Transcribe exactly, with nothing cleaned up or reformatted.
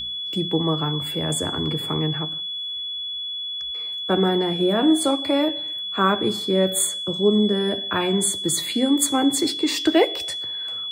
die Bumerangferse angefangen habe. Bei meiner Herrensocke habe ich jetzt Runde eins bis vierundzwanzig gestrickt